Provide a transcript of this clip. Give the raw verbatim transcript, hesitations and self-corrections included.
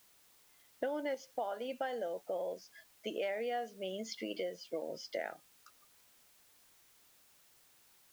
Known as Folly by locals, the area's main street is Rosedale.